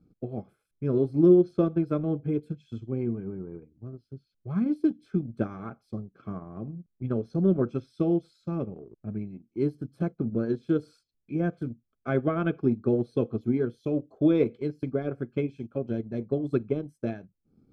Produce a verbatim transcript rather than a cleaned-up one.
Oh, you know, those little sun things I don't pay attention to. Wait, wait, wait, wait, wait. What is this? Why is it two dots on com? You know, some of them are just so subtle. I mean, it's detectable. It's just, you have to ironically go so, because we are so quick, instant gratification culture that goes against that